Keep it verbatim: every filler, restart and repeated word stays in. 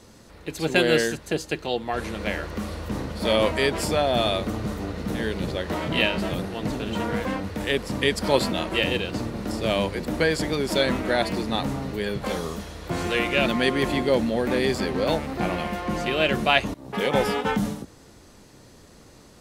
It's within where, the statistical margin of error. So it's uh, here in a second. Yeah, so one's finishing right. It's it's close enough. Yeah, it is. So it's basically the same. Grass does not wither. So there you go. And then maybe if you go more days, it will. I don't know. See you later. Bye. Toodles.